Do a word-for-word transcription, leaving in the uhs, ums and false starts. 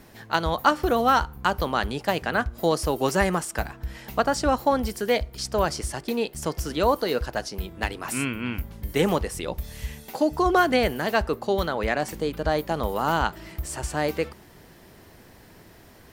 あのアフロはあとまあにかいかな放送ございますから、私は本日で一足先に卒業という形になります、うんうん、でもですよ、ここまで長くコーナーをやらせていただいたのは支えて